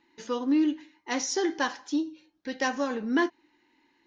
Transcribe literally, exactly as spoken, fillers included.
formule, un seul parti peut avoir le maximum